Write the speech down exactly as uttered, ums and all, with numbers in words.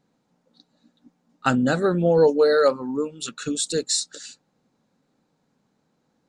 I'm never more aware of a room's acoustics